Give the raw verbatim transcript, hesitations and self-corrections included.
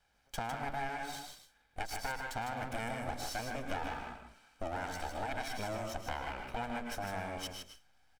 Time it is. It's that time again with Cindy Gunn, who has the latest news about employment trends,